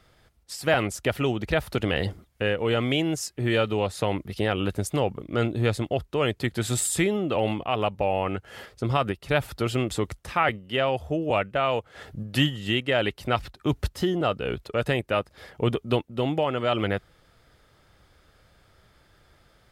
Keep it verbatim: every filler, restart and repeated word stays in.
svenska flodkräftor till mig. Eh, och jag minns hur jag då som, vilken jävla liten snobb, men hur jag som åttaåring tyckte så synd om alla barn som hade kräftor som såg taggiga och hårda och dyiga eller knappt upptinade ut. Och jag tänkte att och de, de, de barnen var i allmänhet